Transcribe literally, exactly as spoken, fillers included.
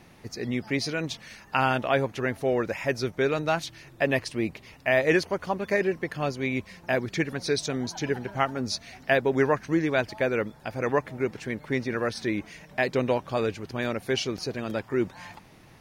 It's a new precedent, and I hope to bring forward the heads of bill on that uh, next week. Uh, it is quite complicated because we uh, we have two different systems, two different departments, uh, but we worked really well together. I've had a working group between Queen's University, uh, Dundalk College, with my own officials sitting on that group.